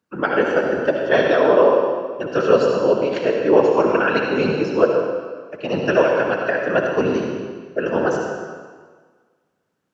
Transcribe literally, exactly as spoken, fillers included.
المعرفة اللي أنت بتراجع وراه، أنت الرصد هو بيخلي بيوفر من عليك وينجز وقت، لكن أنت لو اعتمدت اعتماد كلي اللي هو مثلا